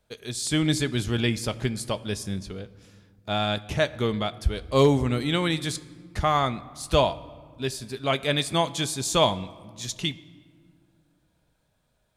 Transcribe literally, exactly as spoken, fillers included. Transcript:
as soon as it was released, I couldn't stop listening to it. Uh, kept going back to it over and over. You know when you just can't stop listen to like, and it's not just a song. Just keep